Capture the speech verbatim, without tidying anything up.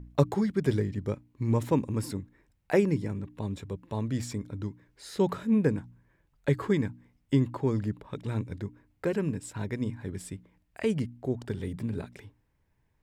ꯑꯀꯣꯏꯕꯗ ꯂꯩꯔꯤꯕ ꯃꯐꯝ ꯑꯃꯁꯨꯡ ꯑꯩꯅ ꯌꯥꯝꯅ ꯄꯥꯝꯖꯕ ꯄꯥꯝꯕꯤꯁꯤꯡ ꯑꯗꯨ ꯁꯣꯛꯍꯟꯗꯅ ꯑꯩꯈꯣꯏꯅ ꯏꯪꯈꯣꯜꯒꯤ ꯐꯛꯂꯥꯡ ꯑꯗꯨ ꯀꯔꯝꯅ ꯁꯥꯒꯅꯤ ꯍꯥꯏꯕꯁꯤ ꯑꯩꯒꯤ ꯀꯣꯛꯇ ꯂꯩꯗꯨꯅ ꯂꯥꯛꯂꯤ꯫